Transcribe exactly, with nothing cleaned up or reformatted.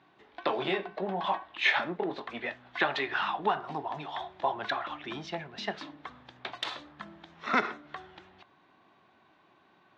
抖音公众号全部走一遍，让这个万能的网友帮我们找找林先生的线索。哼。